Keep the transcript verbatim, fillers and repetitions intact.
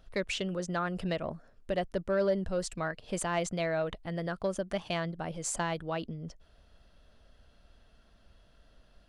description was non-committal, but at the Berlin postmark his eyes narrowed and the knuckles of the hand by his side whitened.